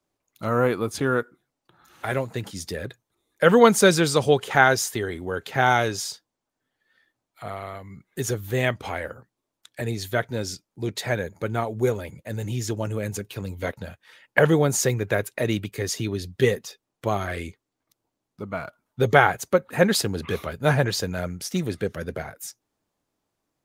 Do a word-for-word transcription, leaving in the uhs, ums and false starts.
All right, let's hear it. I don't think he's dead. Everyone says there's a whole Kaz theory where Kaz um, is a vampire and he's Vecna's lieutenant, but not willing. And then he's the one who ends up killing Vecna. Everyone's saying that that's Eddie because he was bit by the bat. The bats, but Henderson was bit by not Henderson. Um, Steve was bit by the bats.